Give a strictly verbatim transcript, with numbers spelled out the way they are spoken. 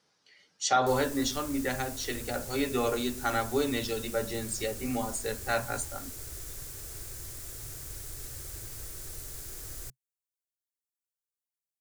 شواهد نشان می‌دهد شرکت‌های دارای تنوع نژادی و جنسیتی مؤثرتر هستند.